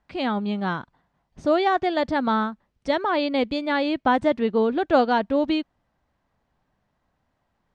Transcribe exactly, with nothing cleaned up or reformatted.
ခင်အောင်မြင့်ကအစိုးရသစ်လက်ထက်မှာကျန်းမာရေးနဲ့ပညာရေးဘတ်ဂျက်တွေကိုလွှတ်တော်ကတိုးပြီး